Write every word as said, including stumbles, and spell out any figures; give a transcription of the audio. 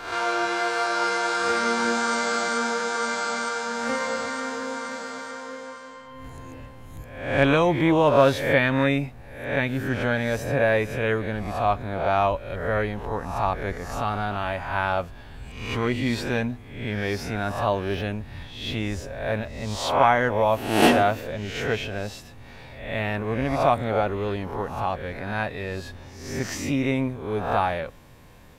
Hello B W L Buzz family, thank you for joining us today. Today we're going to be talking about a very important topic. Oksana and I have Joy Houston, you may have seen on television. She's an inspired raw food chef and nutritionist, and we're going to be talking about a really important topic, and that is succeeding with diet.